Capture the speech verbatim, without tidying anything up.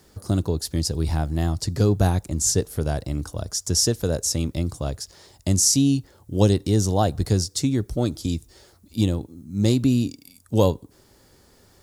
clinical experience that we have now, to go back and sit for that N C L E X, to sit for that same N C L E X and see what it is like. Because to your point, Keith, you know, maybe, well,